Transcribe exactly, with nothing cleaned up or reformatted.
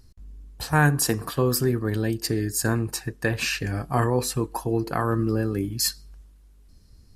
Plants in closely related Xanthidacea are also called arum lilies.